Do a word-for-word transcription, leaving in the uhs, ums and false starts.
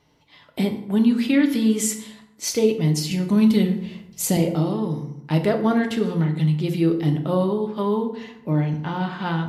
And when you hear these statements, you're going to say, oh, I bet one or two of them are going to give you an oh-ho or an aha